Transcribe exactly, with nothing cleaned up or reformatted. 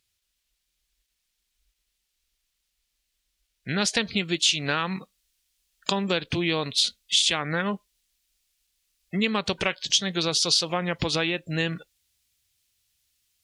Następnie wycinam, konwertując ścianę. Nie ma to praktycznego zastosowania poza jednym